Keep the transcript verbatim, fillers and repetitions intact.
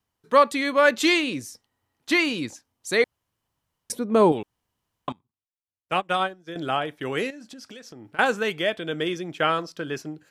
Brought to you by cheese. Cheese. Say with mole. Sometimes in life your ears just glisten as they get an amazing chance to listen